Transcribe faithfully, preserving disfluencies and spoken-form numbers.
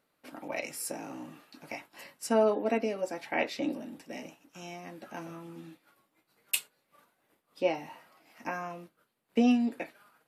different way. So, okay. So what I did was I tried shingling today, and um, yeah, um, being a